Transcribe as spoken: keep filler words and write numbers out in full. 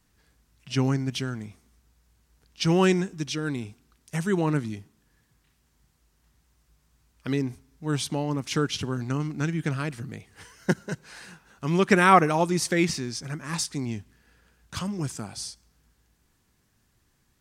Join the journey. Join the journey, every one of you. I mean, we're a small enough church to where no, none of you can hide from me. I'm looking out at all these faces, and I'm asking you, come with us.